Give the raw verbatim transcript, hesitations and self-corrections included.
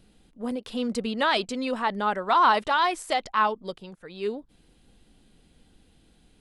When it came to be night and you had not arrived, I set out looking for you.